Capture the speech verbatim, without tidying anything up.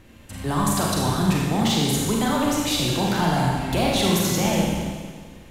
Last up to one hundred washes without losing shape or color. Get yours today.